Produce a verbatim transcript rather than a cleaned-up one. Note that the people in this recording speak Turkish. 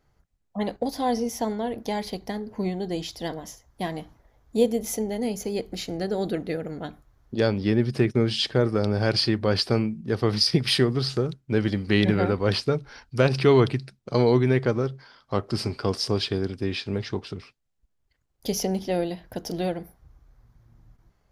Hani o tarz insanlar gerçekten huyunu değiştiremez. Yani yedisinde neyse yetmişinde de odur diyorum ben. Yani yeni bir teknoloji çıkar da hani her şeyi baştan yapabilecek bir şey olursa ne bileyim Hı beyni hı. böyle baştan belki o vakit ama o güne kadar haklısın kalıtsal şeyleri değiştirmek çok zor. Kesinlikle öyle. Katılıyorum.